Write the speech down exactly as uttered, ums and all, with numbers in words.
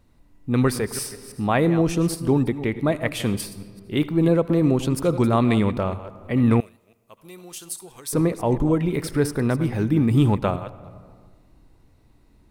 Number six, my emotions don't dictate my actions. एक winner अपने emotions का गुलाम नहीं होता। एंड नो, अपने इमोशंस को हर समय आउटवर्डली एक्सप्रेस करना भी हेल्दी नहीं होता।